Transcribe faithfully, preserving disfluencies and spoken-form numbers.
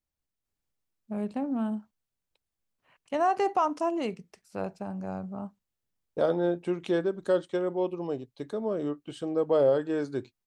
Öyle mi? Genelde hep Antalya'ya gittik zaten galiba. Yani Türkiye'de birkaç kere Bodrum'a gittik ama yurt dışında bayağı gezdik.